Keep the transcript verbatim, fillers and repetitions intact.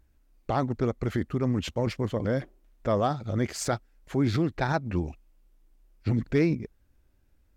pago pela Prefeitura Municipal de Porto Alegre, está lá, anexar, foi juntado. Juntei